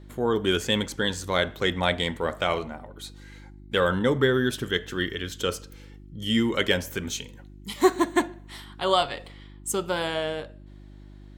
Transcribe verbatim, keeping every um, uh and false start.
For it'll be the same experience as if I had played my game for a thousand hours. There are no barriers to victory. It is just you against the machine. I love it. So the